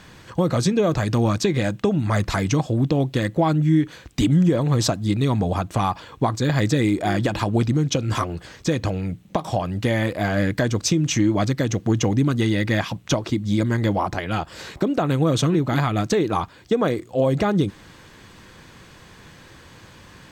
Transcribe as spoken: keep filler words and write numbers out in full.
我哋頭先都有提到啊，即係其實都唔係提咗好多嘅關於點樣去實現呢個無核化，或者係即係誒日後會點樣進行，即係同北韓嘅誒繼續簽署或者繼續會做啲乜嘢嘢嘅合作協議咁樣嘅話題啦。咁但係我又想了解下啦，即係嗱，因為外間認